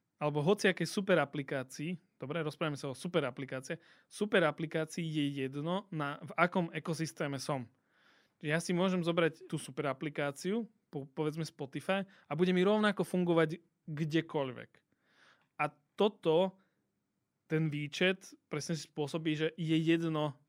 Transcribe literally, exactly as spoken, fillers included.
alebo hociaké super aplikácii, dobre, rozprávame sa o super aplikácie, super aplikácii je jedno, na, v akom ekosystéme som. Ja si môžem zobrať tú super aplikáciu, po, povedzme Spotify, a bude mi rovnako fungovať kdekoľvek. A toto, ten výčet presne si spôsobí, že je jedno,